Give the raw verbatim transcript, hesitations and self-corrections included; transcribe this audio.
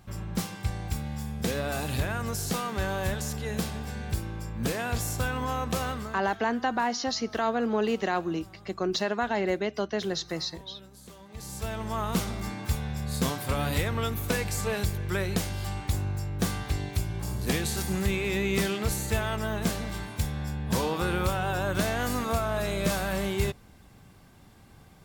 A la planta baixa s'hi troba el molí hidràulic, que conserva gairebé totes les peces.